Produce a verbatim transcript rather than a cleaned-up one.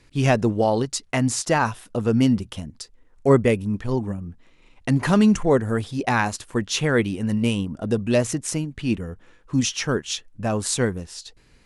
He had the wallet and staff of a mendicant, or begging pilgrim, and coming toward her he asked for charity in the name of the blessed Saint Peter, whose church thou servest.